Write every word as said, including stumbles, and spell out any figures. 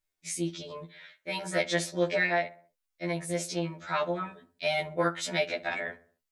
seeking, things that just look at an existing problem and work to make it better.